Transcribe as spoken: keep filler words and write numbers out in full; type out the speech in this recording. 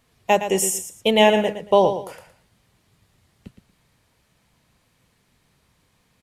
at this inanimate bulk.